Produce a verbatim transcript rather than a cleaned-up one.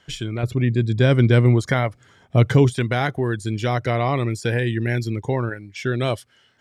And that's what he did to Devin. Devin was kind of uh, coasting backwards, and Jacques got on him and said, hey, your man's in the corner. And sure enough,